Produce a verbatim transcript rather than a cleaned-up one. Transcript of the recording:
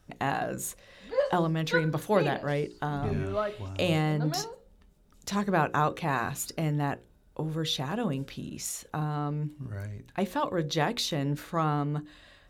as elementary and before that, right? Um, yeah. Wow. And talk about outcast and that overshadowing piece. Um, right. I felt rejection from